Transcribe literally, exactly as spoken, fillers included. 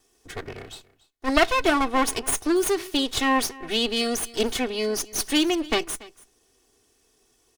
contributors. The letter delivers exclusive features, reviews, interviews, streaming picks,